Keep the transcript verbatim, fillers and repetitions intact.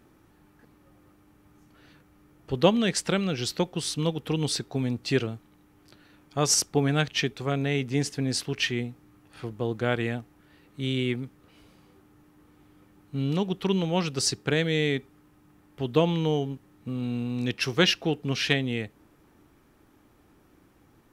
Подобна екстремна жестокост много трудно се коментира. Аз споменах, че това не е единственият случай в България и много трудно може да се приеме подобно нечовешко отношение